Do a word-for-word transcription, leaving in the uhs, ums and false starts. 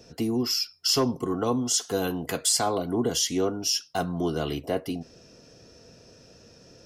Actius són pronoms que encapçalen oracions amb modalitat